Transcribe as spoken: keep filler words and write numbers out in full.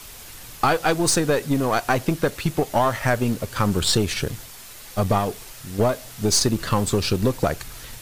I, I will say that, you know, I, I think that people are having a conversation about what the city council should look like.